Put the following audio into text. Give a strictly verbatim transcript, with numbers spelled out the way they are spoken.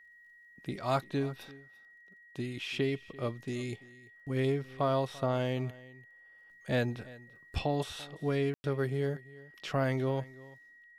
the octave, the shape of the wave file sine, and pulse waves over here, triangle,